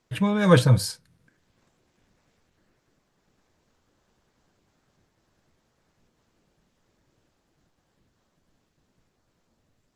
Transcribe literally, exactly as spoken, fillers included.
Kim olmaya başlamış?